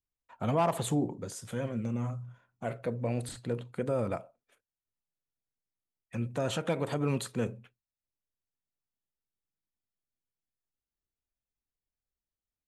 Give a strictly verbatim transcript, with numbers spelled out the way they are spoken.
انا بعرف اسوق بس فاهم ان انا اركب بقى موتوسيكلات وكده لا. انت شكلك بتحب الموتوسيكلات.